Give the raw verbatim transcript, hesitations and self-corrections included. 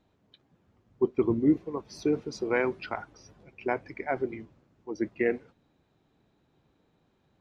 With the removal of surface rail tracks, Atlantic Avenue was again a